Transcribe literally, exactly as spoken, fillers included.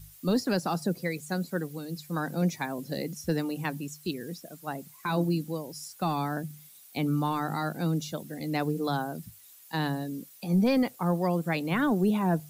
most of us also carry some sort of wounds from our own childhood. So then we have these fears of like how we will scar and mar our own children that we love. Um, and then our world right now, we have